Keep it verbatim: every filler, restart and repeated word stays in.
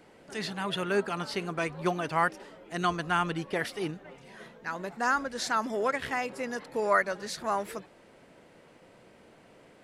Wat is er nou zo leuk aan het zingen bij Jong at Heart en dan met name die kerst in? Nou, met name de saamhorigheid in het koor, dat is gewoon fantastisch.